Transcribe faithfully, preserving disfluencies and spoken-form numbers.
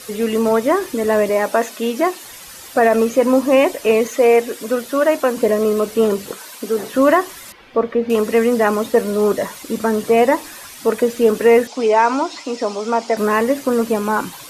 Yuli Moya, de la vereda Pasquilla. Para mí ser mujer es ser dulzura y pantera al mismo tiempo. Dulzura porque siempre brindamos ternura y pantera porque siempre descuidamos y somos maternales con lo que amamos.